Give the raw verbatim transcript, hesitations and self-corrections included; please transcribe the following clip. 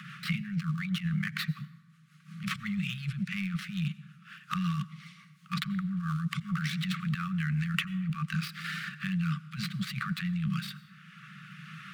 catering for a region in Mexico before you even pay a fee. Uh, I was talking to one of our reporters who just went down there, and they were telling me about this, and uh, it's no secret to any of us.